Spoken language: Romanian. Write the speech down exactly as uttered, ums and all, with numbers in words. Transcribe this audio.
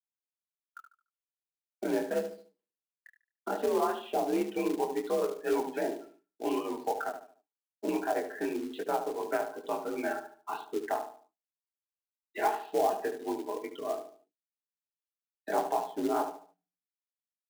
În Efes, acel oraș a venit un vorbitor elocvent, unul înfocat, unul care când începea să vorbească, toată lumea asculta. Era foarte bun vorbitor. Era pasionat.